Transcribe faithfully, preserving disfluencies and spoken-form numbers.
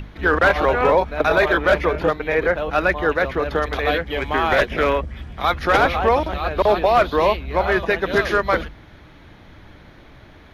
Your retro, bro. I like your retro Terminator. I like your retro Terminator. With your retro. I'm trash, bro. No mod, bro. You want me to take a picture of my...